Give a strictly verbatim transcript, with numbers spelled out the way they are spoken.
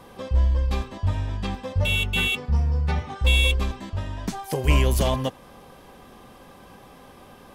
The wheels on the